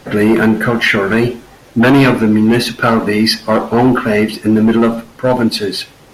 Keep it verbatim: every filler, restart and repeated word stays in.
And culturally, many of the municipalities are enclaves in the middle of the provinces.